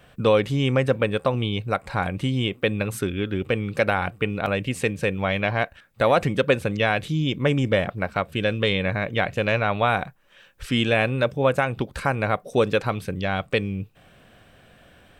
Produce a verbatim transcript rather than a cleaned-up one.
โดยที่ไม่จำเป็นจะต้องมีหลักฐานที่เป็นหนังสือหรือเป็นกระดาษเป็นอะไรที่เซ็นๆไว้นะฮะแต่ว่าถึงจะเป็นสัญญาที่ไม่มีแบบนะครับฟรีแลนซ์เบย์นะฮะอยากจะแนะนำว่าฟรีแลนซ์และผู้ว่าจ้างทุกท่านนะครับควรจะทำสัญญาเป็น